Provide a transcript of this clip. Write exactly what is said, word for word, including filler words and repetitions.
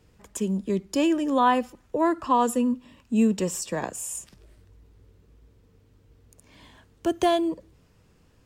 affecting your daily life or causing you distress. But then,